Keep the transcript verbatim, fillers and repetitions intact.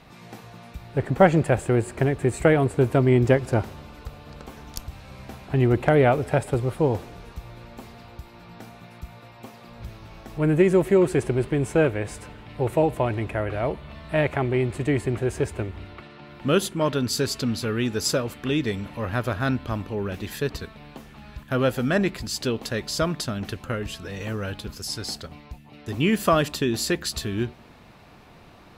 The compression tester is connected straight onto the dummy injector, and you would carry out the test as before. When the diesel fuel system has been serviced or fault finding carried out, air can be introduced into the system. Most modern systems are either self-bleeding or have a hand pump already fitted. However, many can still take some time to purge the air out of the system. The new five two six two